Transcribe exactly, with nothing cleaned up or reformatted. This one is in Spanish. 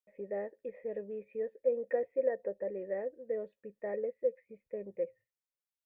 capacidad y servicios en casi la totalidad de hospitales existentes.